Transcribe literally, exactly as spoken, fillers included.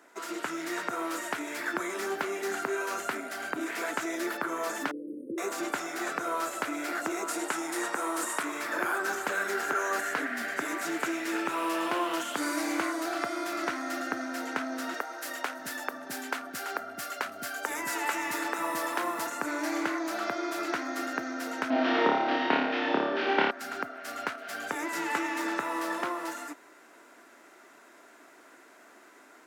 девяностые, мы любили звезды и хотели в космос. Эти девяностые, дети девяностые, рано стали взрослыми, дети девяностые. Дети девяностые. Дети девяностые.